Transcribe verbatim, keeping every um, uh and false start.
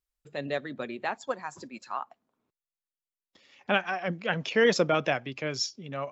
offend everybody. That's what has to be taught. And I, I'm I'm curious about that because, you know,